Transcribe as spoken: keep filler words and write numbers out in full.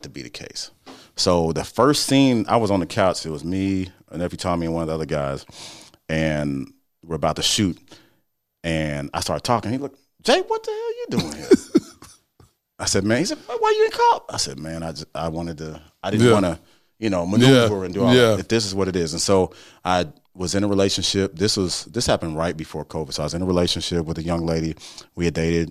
to be the case. So the first scene, I was on the couch. It was me, and nephew Tommy, and one of the other guys, and we're about to shoot. And I started talking. He looked, Jay, what the hell are you doing here? I said, man. He said, why you in cop? I said, man, I just, I wanted to. I didn't yeah. want to, you know, maneuver yeah. and do all yeah. that. This is what it is. And so I was in a relationship. This was this happened right before COVID. So I was in a relationship with a young lady. We had dated